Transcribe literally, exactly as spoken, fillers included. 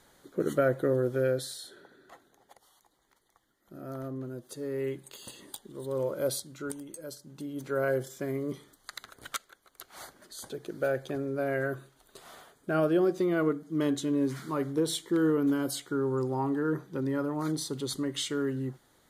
put it back over this. I'm going to take the little S D drive thing, stick it back in there. Now the only thing I would mention is like this screw and that screw were longer than the other ones, so just make sure you